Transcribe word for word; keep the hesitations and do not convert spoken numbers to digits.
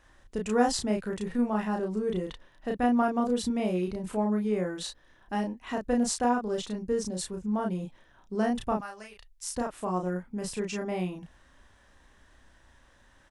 The dressmaker to whom I had alluded had been my mother's maid in former years, and had been established in business with money lent by my late stepfather, Mister Germain.